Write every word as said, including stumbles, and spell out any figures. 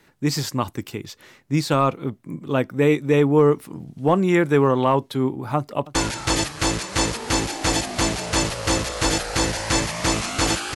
This is not the case. These are uh, like they, they were, one year they were allowed to hunt up.